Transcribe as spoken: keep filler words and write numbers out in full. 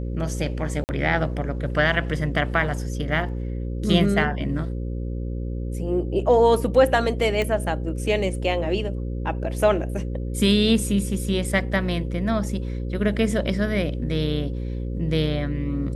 no sé, por seguridad o por lo que pueda representar para la sociedad, quién uh-huh. sabe, ¿no? Sí, o supuestamente de esas abducciones que han habido a personas. Sí, sí, sí, sí, exactamente. No, sí, yo creo que eso, eso de, de, de um,